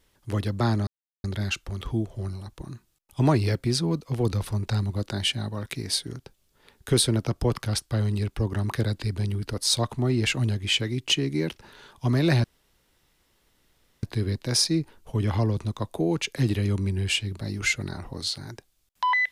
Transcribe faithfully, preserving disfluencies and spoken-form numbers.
vagy a bánandrás pont hu honlapon. A mai epizód a Vodafone támogatásával készült. Köszönet a Podcast Pioneer program keretében nyújtott szakmai és anyagi segítségért, amely lehetővé teszi, hogy a halottnak a coach egyre jobb minőségben jusson el hozzád.